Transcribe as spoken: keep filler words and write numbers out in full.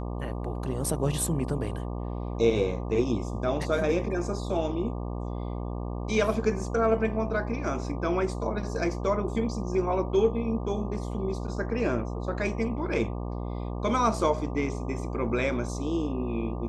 É, pô, criança gosta de sumir também, né? É, tem isso. Então, só aí a criança some e ela fica desesperada para encontrar a criança. Então, a história, a história, o filme se desenrola todo em torno desse sumiço dessa criança. Só que aí tem um porém. Como ela sofre desse, desse problema, assim,